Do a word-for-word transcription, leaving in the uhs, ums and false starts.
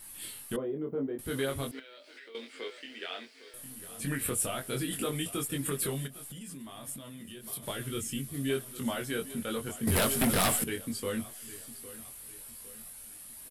Ja, eh nur beim Wettbewerb hat mir schon vor vielen Jahren ziemlich versagt. Also ich glaube nicht, dass die Inflation mit diesen Maßnahmen jetzt so bald wieder sinken wird, zumal sie ja zum Teil auch erst im Herbst in Kraft treten sollen.